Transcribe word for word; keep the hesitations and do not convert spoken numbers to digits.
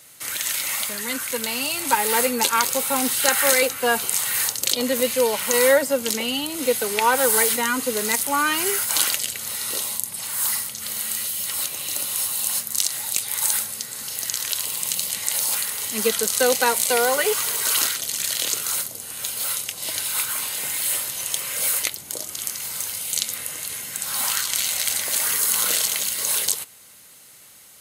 You can rinse the mane by letting the aqua comb separate the individual hairs of the mane. Get the water right down to the neckline. And get the soap out thoroughly.